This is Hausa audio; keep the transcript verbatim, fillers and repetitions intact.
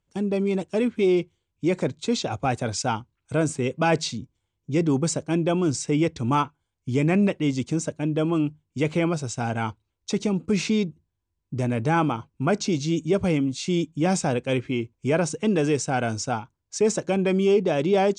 ƙandami na ƙarfe ya karce shi a fatarsa. Ransa ya ɓaci, ya dubi saƙandamin sai ya tuma, ya nannaɗe jikin saƙandamin ya kai masa sara. Cikin fushi da nadama, maciji ya fahimci ya sari ƙarfe, ya rasa inda zai sa ransa. Sai saƙandami ya yi dariya ya